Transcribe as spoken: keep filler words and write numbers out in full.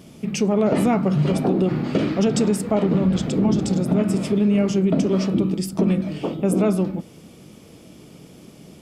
Відчувала запах просто до, вже через пару днів, може через двадцять хвилин я вже відчула, що то трісконить. Я зразу